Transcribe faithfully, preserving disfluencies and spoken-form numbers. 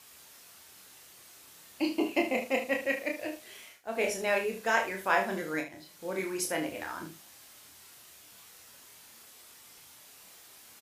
Okay, so now you've got your five hundred rand. What are we spending it on?